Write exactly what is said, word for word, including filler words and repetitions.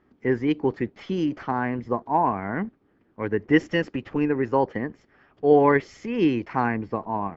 is equal to t times the r, or the distance between the resultants, or c times the r.